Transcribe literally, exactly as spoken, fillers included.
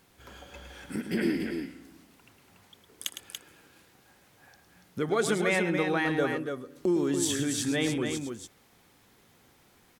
There was a man in the land of Uz whose name was